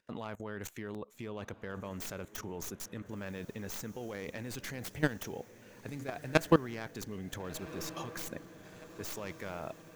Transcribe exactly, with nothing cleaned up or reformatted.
Liveware to feel, feel like a bare-bones set of tools that's implemented in a simple way and is a transparent tool. I think that, and that's where React is moving towards with this hooks thing. This like, uh,